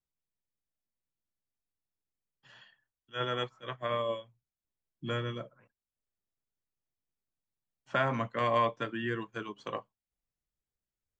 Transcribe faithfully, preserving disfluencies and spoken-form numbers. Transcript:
لا لا لا بصراحة. لا لا لا. فاهمك اه اه، تغيير وحلو بصراحة.